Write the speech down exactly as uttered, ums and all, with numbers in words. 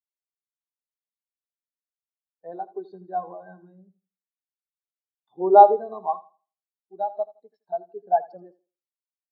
पहला क्वेश्चन क्या हुआ है हमें, धौलावीरा नामक पुरातात्विक स्थल किस राज्य में